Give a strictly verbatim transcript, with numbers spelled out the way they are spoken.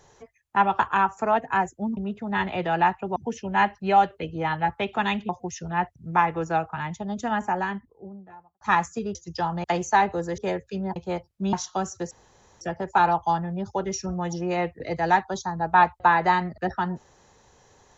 در واقع افراد از اون میتونن عدالت رو با خشونت یاد بگیرن و فکر کنن که با خشونت برگزار کنن. چنانچه مثلا اون در واقع تأثیری تو جامعه قیصر گذاشت که فیلمی که می اشخاص به صورت فراقانونی خودشون مجری عدالت باشن و بعد بعداً بخوان